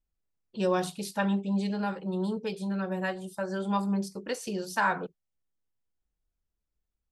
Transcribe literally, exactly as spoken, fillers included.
E eu acho que isso tá me impedindo, na- me impedindo, na verdade, de fazer os movimentos que eu preciso, sabe?